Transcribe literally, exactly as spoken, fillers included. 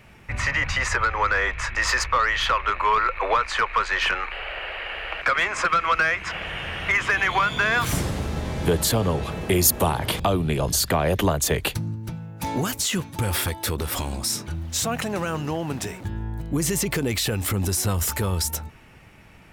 C D T seven one eight, this is Paris Charles de Gaulle, what's your position? Come in, seven one eight. Is anyone there? The Tunnel is back, only on Sky Atlantic. What's your perfect Tour de France? Cycling around Normandy. With easy connection from the south coast.